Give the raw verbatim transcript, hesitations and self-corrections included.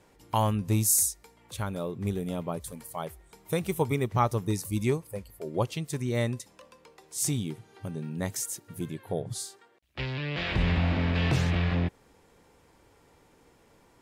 on this channel, Millionaire by twenty-five. Thank you for being a part of this video. Thank you for watching to the end. See you on the next video course.